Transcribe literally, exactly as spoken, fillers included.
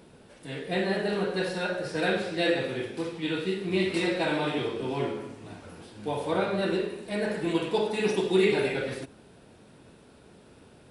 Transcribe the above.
Ένα ένταλμα τέσσερα χιλιάδες τουριστικούς πληρωθεί μια κυρία Καραμαριού, το Βόλο, που αφορά μια, ένα δημοτικό κτίριο στο Κουρίγα κάποια στιγμή.